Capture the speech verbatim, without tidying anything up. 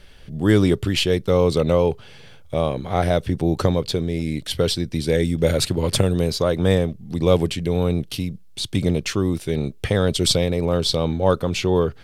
Really appreciate those. I know um, I have people who come up to me, especially at these A A U basketball tournaments, like, man, we love what you're doing. Keep speaking the truth. And parents are saying they learned something. Mark, I'm sure